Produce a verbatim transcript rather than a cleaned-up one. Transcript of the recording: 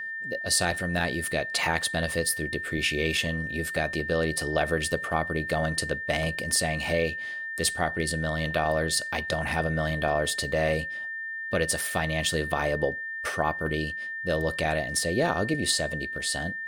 aside from that, you've got tax benefits through depreciation. You've got the ability to leverage the property, going to the bank and saying, hey, this property is a million dollars. I don't have a million dollars today, but it's a financially viable property. They'll look at it and say, yeah, I'll give you seventy percent.